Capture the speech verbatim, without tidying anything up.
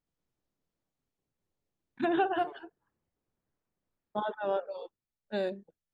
맞아, 맞아. 네.